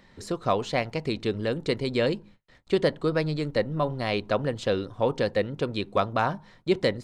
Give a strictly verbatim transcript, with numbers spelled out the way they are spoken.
xuất khẩu sang các thị trường lớn trên thế giới. Chủ tịch Ủy ban Nhân dân tỉnh mong ngài Tổng lãnh sự hỗ trợ tỉnh trong việc quảng bá, giúp tỉnh